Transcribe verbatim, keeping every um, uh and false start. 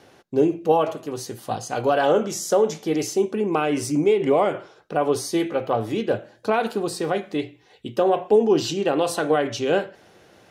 Não importa o que você faça. Agora, a ambição de querer sempre mais e melhor para você, para a tua vida, claro que você vai ter. Então, a Pombogira, a nossa guardiã,